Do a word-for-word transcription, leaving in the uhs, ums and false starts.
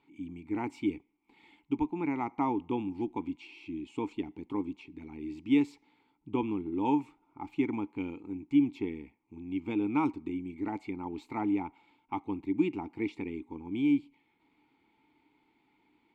imigrație. După cum relatau domn Vukovici și Sofia Petrovici de la S B S, domnul Love afirmă că în timp ce un nivel înalt de imigrație în Australia a contribuit la creșterea economiei,